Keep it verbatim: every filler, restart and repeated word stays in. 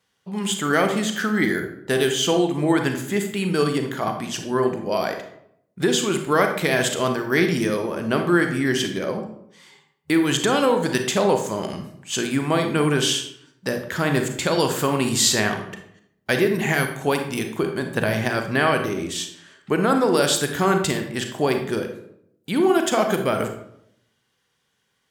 albums throughout his career that have sold more than fifty million copies worldwide. This was broadcast on the radio a number of years ago. It was done over the telephone, so you might notice that kind of telephony sound. I didn't have quite the equipment that I have nowadays, but nonetheless the content is quite good. You want to talk about a